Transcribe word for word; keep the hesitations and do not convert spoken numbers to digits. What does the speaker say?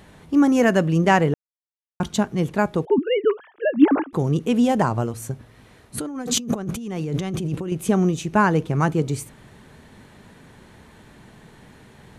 in maniera da blindare la marcia nel tratto compreso tra via Marconi e via D'Avalos. Sono una cinquantina gli agenti di polizia municipale chiamati a gestire